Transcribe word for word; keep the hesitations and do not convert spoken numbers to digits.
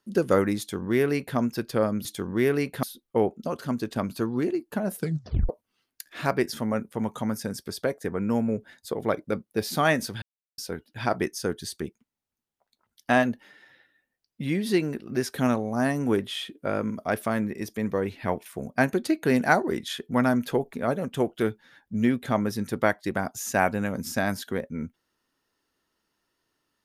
devotees to really come to terms, to really come, or not come to terms, to really kind of think habits from a from a common sense perspective, a normal sort of like the the science of so habits, so to speak, and using this kind of language, um, I find it's been very helpful, and particularly in outreach when I'm talking, I don't talk to newcomers into Bhakti about sadhana and Sanskrit and